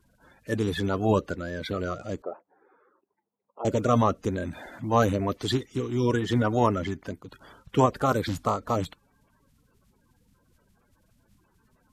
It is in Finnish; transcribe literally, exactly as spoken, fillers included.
edellisenä vuotena ja se oli aika, aika dramaattinen vaihe, mutta si, ju, juuri sinä vuonna sitten, kun tuhatkahdeksansataakahdeksankymmentä